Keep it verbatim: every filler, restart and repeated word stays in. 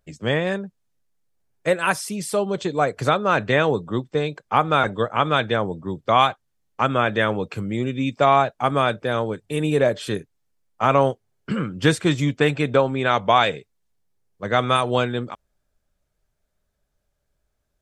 man. And I see so much of like, because I'm not down with groupthink. I'm not. I'm not down with group thought. I'm not down with community thought. I'm not down with any of that shit. I don't. Just because you think it, don't mean I buy it. Like I'm not one of them.